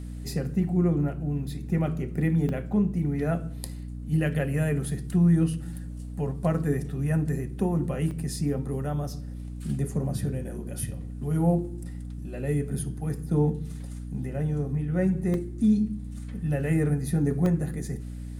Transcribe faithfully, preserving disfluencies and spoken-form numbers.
ese artículo, una, un sistema que premie la continuidad y la calidad de los estudios por parte de estudiantes de todo el país que sigan programas de formación en educación. Luego, la ley de presupuesto del año dos mil veinte y la ley de rendición de cuentas que se